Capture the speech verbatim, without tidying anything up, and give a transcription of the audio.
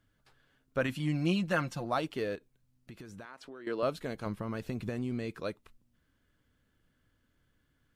But if you need them to like it because that's where your love's going to come from, I think then you make like